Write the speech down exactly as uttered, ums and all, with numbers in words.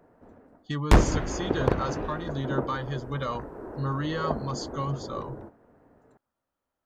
He was succeeded as party leader by his widow, Maria Moscoso.